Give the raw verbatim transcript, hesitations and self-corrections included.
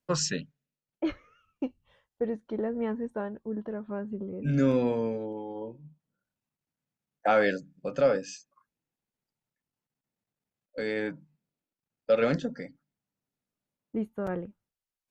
No sé. Pero es que las mías estaban ultra fáciles. No. A ver, otra vez. Eh, ¿La revancha o qué? Listo, dale.